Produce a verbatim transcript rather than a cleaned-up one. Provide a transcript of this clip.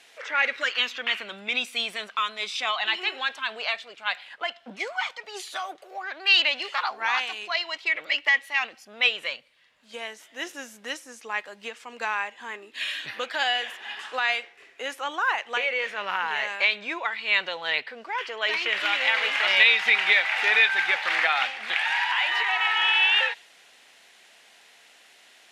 Try to play instruments in the mini seasons on this show, and I think one time we actually tried. Like, you have to be so coordinated. You got a right. lot to play with here to make that sound. It's amazing. Yes, this is this is like a gift from God, honey, because like it's a lot. Like it is a lot, yeah. and you are handling it. Congratulations on everything. Amazing gift. It is a gift from God.